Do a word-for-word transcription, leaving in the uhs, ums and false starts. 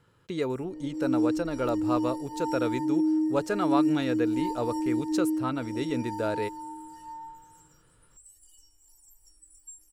ಭಟ್ಟಿಯವರು ಈತನ ವಚನಗಳ ಭಾವ ಉಚ್ಚತರವಿದ್ದು ವಚನವಾಙ್ಮಯದಲ್ಲಿ ಅವಕ್ಕೆ ಉಚ್ಛಸ್ಥಾನವಿದೆ ಎಂದಿದ್ದಾರೆ.